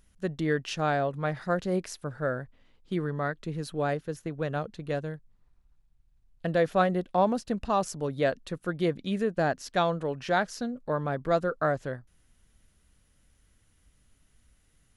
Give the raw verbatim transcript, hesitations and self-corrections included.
"The dear child, my heart aches for her," he remarked to his wife as they went out together. "And I find it almost impossible yet to forgive either that scoundrel Jackson or my brother Arthur."